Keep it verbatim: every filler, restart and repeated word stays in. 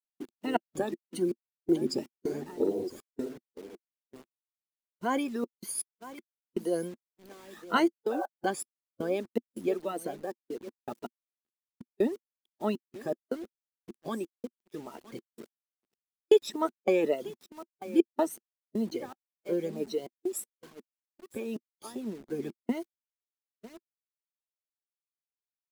Varilus, Variliden, alltså, das neue Yerguaza'da kapat. Bugün on iki Kasım on iki Cumartesi. Hiç mahayrel, biraz önce öğreneceğimiz Penkin bölümü